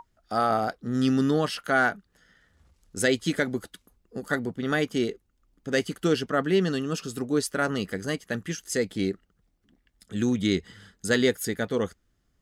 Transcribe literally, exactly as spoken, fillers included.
э, немножко зайти, как бы, как бы, понимаете, подойти к той же проблеме, но немножко с другой стороны. Как, знаете, там пишут всякие люди, за лекции которых